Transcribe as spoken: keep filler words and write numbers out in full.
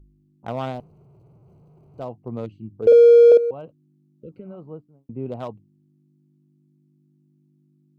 I want to self-promotion for what? What can those listening do to help